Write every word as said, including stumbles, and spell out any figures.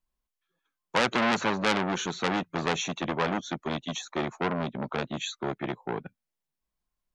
Поэтому мы создали Высший совет по защите революции, политической реформы и демократического перехода.